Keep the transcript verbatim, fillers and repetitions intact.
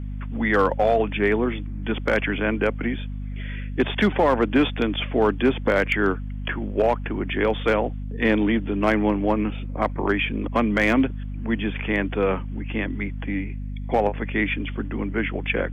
we are all jailers, dispatchers and deputies. It's too far of a distance for a dispatcher to walk to a jail cell and leave the nine one one operation unmanned. We just can't uh, we can't meet the qualifications for doing visual checks.